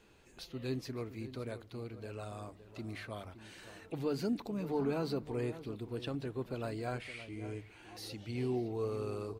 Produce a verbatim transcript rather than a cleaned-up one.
studenților viitori actori de la Timișoara. Văzând cum evoluează proiectul, după ce am trecut pe la Iași, Sibiu,